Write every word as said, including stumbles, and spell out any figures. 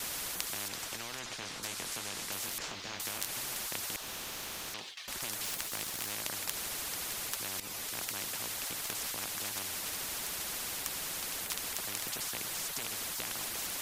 in order to make it so that it doesn't come back up, I put a pinch right there, then that might help keep this flat down. And you could just say, stay down.